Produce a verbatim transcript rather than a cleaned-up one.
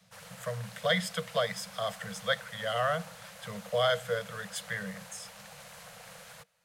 from place to place after his Lectriara to acquire further experience.